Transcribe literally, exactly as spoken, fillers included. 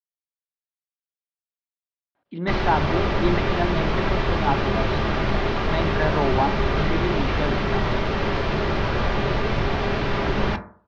Il messaggio viene finalmente consegnato da Steve, mentre Rowan si riunisce al